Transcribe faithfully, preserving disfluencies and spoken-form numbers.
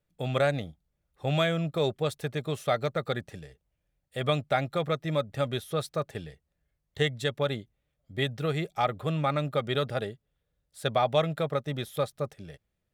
ଉମ୍‌ରାନୀ ହୁମାୟୁନ୍‌ଙ୍କ ଉପସ୍ଥିତିକୁ ସ୍ୱାଗତ କରିଥିଲେ ଏବଂ ତାଙ୍କ ପ୍ରତି ମଧ୍ୟ ବିଶ୍ୱସ୍ତ ଥିଲେ, ଠିକ୍ ଯେପରି ବିଦ୍ରୋହୀ ଆର୍ଘୁନ୍‌ମାନଙ୍କ ବିରୋଧରେ ସେ ବାବର୍‌ଙ୍କ ପ୍ରତି ବିଶ୍ୱସ୍ତ ଥିଲେ ।